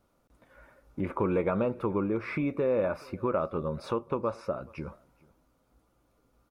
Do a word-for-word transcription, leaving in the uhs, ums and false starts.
Il collegamento con le uscite è assicurato da un sottopassaggio.